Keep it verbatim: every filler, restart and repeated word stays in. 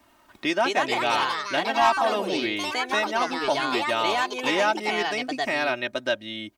ဒေသခံတွေကလမ်းကားဖောက်လုပ်မှုတွေဆယ်မြောင်းမှုပေါ်မှုတွေကြောင့်လေယာဉ်မြေသိမ်းပြီးခံရတာနဲ့ပတ်သက်ပြီး